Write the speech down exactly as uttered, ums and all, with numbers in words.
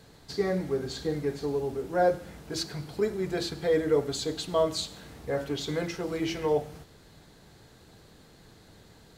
skin, where the skin gets a little bit red. This completely dissipated over six months after some intralesional